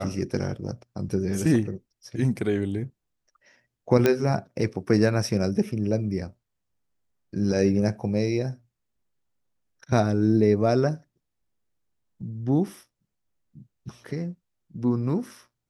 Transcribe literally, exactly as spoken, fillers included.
diecisiete, la verdad, antes de ver esta Sí, pregunta. Sí. increíble. ¿Cuál es la epopeya nacional de Finlandia? ¿La Divina Comedia, Kalevala, Buf, ¿qué? ¿Bunuf?